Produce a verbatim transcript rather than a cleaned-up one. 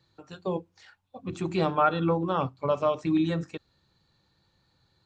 थे तो अब चूँकि हमारे लोग ना थोड़ा-सा सिविलियंस के